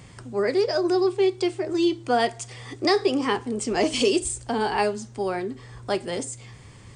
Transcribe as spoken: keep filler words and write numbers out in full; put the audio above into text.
worded a little bit differently, but nothing happened to my face. Uh, I was born like this.